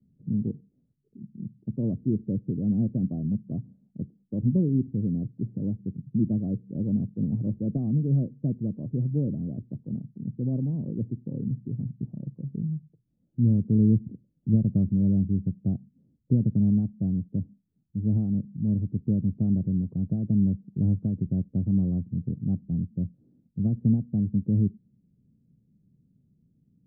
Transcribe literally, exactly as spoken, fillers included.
niin kuin, olla use casea viemään eteenpäin, mutta tuossa oli yksi esimerkki sellaista, että mitä kaikkea koneoppiminen mahdollista. Ja tämä on niin kuin ihan käyttötapaus, johon voidaan käyttää koneoppimista. Se varmaan oikeasti toimisikin ihan, ihan ok siinä. Joo, tuli just vertaus mieleen siis, että tietokoneen näppäimistä, niin sehän on muodostettu tietyn standardin mukaan. Käytännössä lähes kaikki käyttää samanlaista niin kuin näppäimistä. Ja vaikka se näppäimistön kehittyy,